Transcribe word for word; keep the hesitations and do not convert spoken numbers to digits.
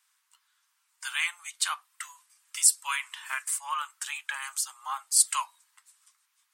The rain which up to this point had fallen three times a month stopped.